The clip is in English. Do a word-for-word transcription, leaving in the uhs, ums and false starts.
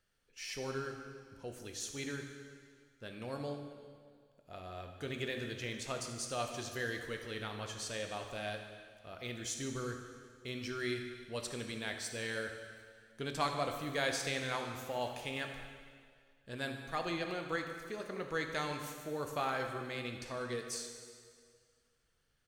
shorter, hopefully sweeter than normal. Uh, going to get into the James Hudson stuff just very quickly, not much to say about that. Uh, Andrew Stueber, injury, what's going to be next there. Going to talk about a few guys standing out in fall camp. And then probably I'm going to break, I feel like I'm going to break down four or five remaining targets